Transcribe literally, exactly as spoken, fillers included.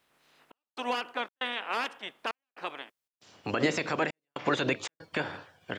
शुरुआत करते हैं आज की ताज़ा खबरें। बजे से खबर है, पुलिस अधीक्षक